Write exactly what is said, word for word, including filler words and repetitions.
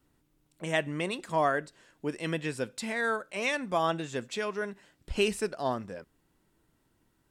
It had many cards with images of terror and bondage of children pasted on them.